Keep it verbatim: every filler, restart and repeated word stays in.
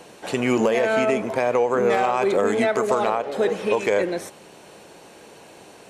Can you lay no, a heating pad over it no, or not, we, or we you prefer not? Put heat okay. in the